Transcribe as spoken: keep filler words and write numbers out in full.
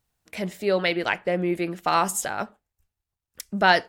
can feel maybe like they're moving faster. But